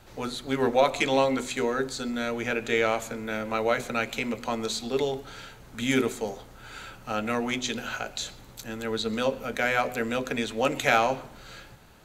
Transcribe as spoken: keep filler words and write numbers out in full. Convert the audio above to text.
was we were walking along the fjords, and uh, we had a day off, and uh, my wife and I came upon this little beautiful uh, Norwegian hut. And there was a, milk, a guy out there milking his one cow,